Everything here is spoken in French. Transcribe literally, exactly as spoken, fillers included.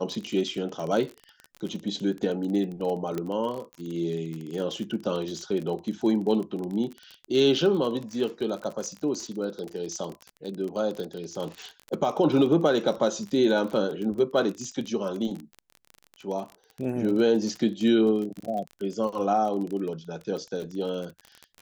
si tu es sur un travail, que tu puisses le terminer normalement et, et ensuite tout enregistrer. Donc, il faut une bonne autonomie. Et j'ai même envie de dire que la capacité aussi doit être intéressante. Elle devra être intéressante. Et par contre, je ne veux pas les capacités, là, enfin, je ne veux pas les disques durs en ligne. Tu vois, mmh. je veux un disque dur là, présent là au niveau de l'ordinateur, c'est-à-dire un,